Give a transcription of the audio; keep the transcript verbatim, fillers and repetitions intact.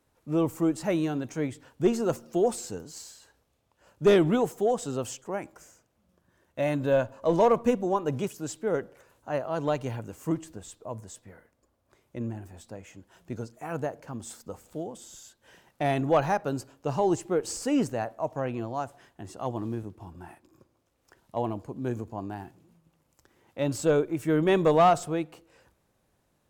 little fruits hanging on the trees. These are the forces. They're real forces of strength. And uh, a lot of people want the gifts of the Spirit. I, I'd like you to have the fruits of the, of the Spirit in manifestation, because out of that comes the force. And what happens, the Holy Spirit sees that operating in your life and says, I want to move upon that. I want to put, move upon that. And so if you remember last week,